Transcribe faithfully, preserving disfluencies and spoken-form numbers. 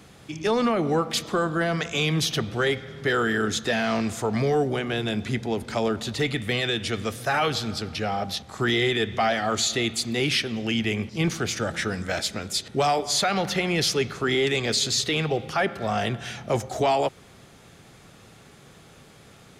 The Illinois Works program aims to break barriers down for more women and people of color to take advantage of the thousands of jobs created by our state's nation-leading infrastructure investments, while simultaneously creating a sustainable pipeline of qualified